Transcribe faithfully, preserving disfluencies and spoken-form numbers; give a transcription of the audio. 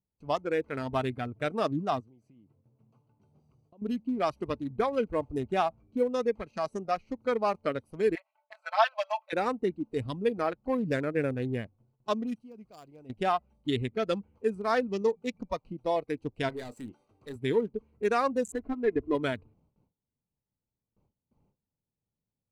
ਵੱਧ ਰਹੇ ਤਣਾਅ ਬਾਰੇ ਗੱਲ ਕਰਨਾ ਵੀ ਲਾਜ਼ਮੀ ਸੀ। ਅਮਰੀਕੀ ਰਾਸ਼ਟਰਪਤੀ ਡੋਨਾਲਡ ਟਰੰਪ ਨੇ ਕਿਹਾ ਕਿ ਉਹਨਾਂ ਦੇ ਪ੍ਰਸ਼ਾਸਨ ਦਾ ਸ਼ੁੱਕਰਵਾਰ ਤੜਕ ਸਵੇਰੇ ਇਜ਼ਰਾਈਲ ਵੱਲੋਂ ਈਰਾਨ ਤੇ ਕੀਤੇ ਹਮਲੇ ਨਾਲ ਕੋਈ ਲੈਣਾ ਦੇਣਾ ਨਹੀਂ ਹੈ। ਅਮਰੀਕੀ ਅਧਿਕਾਰੀਆਂ ਨੇ ਕਿਹਾ ਕਿ ਇਹ ਕਦਮ ਇਜ਼ਰਾਈਲ ਵੱਲੋਂ ਇੱਕ ਪੱਖੀ ਤੌਰ ਤੇ ਚੁੱਕਿਆ ਗਿਆ ਸੀ। ਇਸ ਦੇ ਉਲਟ ਈਰਾਨ ਦੇ ਸਿਖਰ ਦੇ ਡਿਪਲੋਮੈਟ